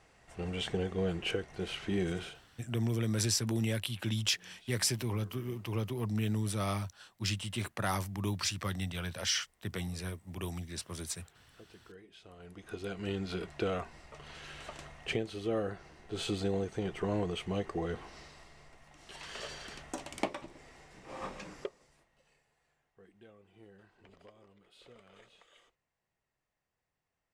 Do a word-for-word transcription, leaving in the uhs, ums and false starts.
I'm just gonna go and check this fuse. Domluvili mezi sebou nějaký klíč, jak si tuhletu odměnu za užití těch práv budou případně dělit, až ty peníze budou mít k dispozici. That's a great sign because that means that uh, chances are this is the only thing that's wrong with this microwave. Right down here in the bottom it says